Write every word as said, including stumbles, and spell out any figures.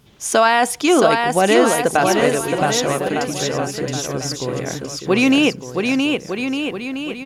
So I ask you, so like, ask what you, is like, the best way that we can show up for teachers in the school year? What do you need? What do you need? What do you need? What do you need?